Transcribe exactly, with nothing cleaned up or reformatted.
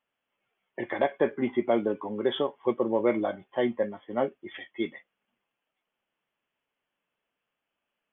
El carácter principal del congreso fue promover la amistad internacional y festines.